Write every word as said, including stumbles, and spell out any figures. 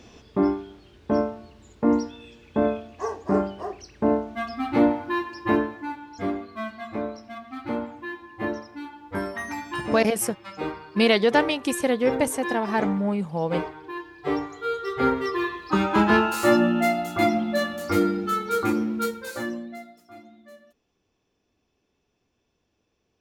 Pues eso. Mira, yo también quisiera, yo empecé a trabajar muy joven.